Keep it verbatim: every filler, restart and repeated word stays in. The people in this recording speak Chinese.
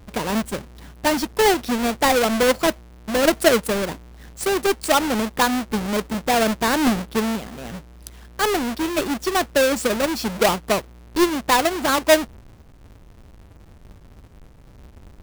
甲咱做。但是过去呢，台湾无法无咧做做啦，所以这专门的工厂呢，伫台湾打两间尔尔。啊，两间呢，伊即马多数拢是外国，因为大拢知影讲。